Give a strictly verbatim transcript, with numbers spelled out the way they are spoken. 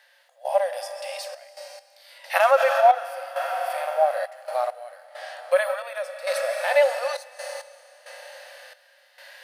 Water doesn't taste right. And I'm a big water fan. I'm a fan of water. I drink a lot of water. But it really doesn't taste right. And it loses